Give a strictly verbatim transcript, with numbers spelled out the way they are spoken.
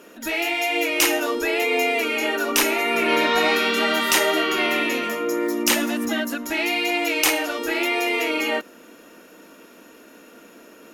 It'll be, it'll be, baby, just let it be. If it's meant to be, it'll be.